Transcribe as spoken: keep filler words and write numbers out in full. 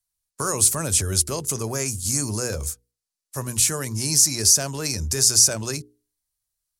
Burrow's furniture is built for the way you live. From ensuring easy assembly and disassembly